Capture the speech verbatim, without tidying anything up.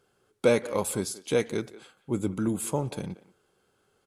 Back of his jacket with a blue fountain.